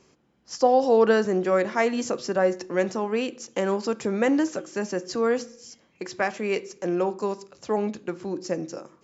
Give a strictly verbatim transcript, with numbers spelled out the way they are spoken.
Stallholders enjoyed highly subsidized rental rates and also tremendous success as tourists, expatriates and locals thronged the food centre.